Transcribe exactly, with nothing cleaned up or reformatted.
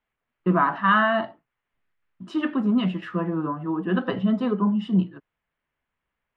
对吧？它其实不仅仅是车这个东西，我觉得本身这个东西是你的。